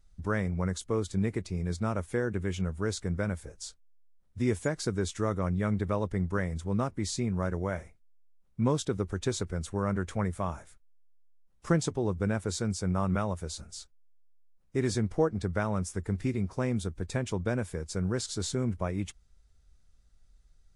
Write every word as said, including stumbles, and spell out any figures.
brain when exposed to nicotine is not a fair division of risk and benefits. The effects of this drug on young developing brains will not be seen right away. Most of the participants were under twenty-five. Principle of beneficence and non-maleficence. It is important to balance the competing claims of potential benefits and risks assumed by each